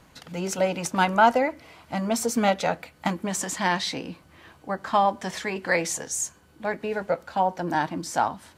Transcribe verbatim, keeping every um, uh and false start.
These ladies, my mother and Missus Medjuk and Missus Hashie, were called the Three Graces. Lord Beaverbrook called them that himself.